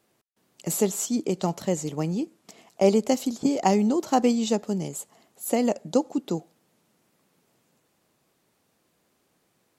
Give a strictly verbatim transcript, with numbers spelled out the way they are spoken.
Celle-ci étant très éloignée, elle est affiliée à une autre abbaye japonaise, celle d'Hokuto.